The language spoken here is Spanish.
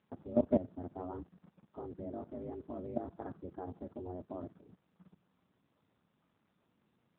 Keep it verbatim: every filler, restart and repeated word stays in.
Así que Sarkova consideró que bien podía practicarse como deporte.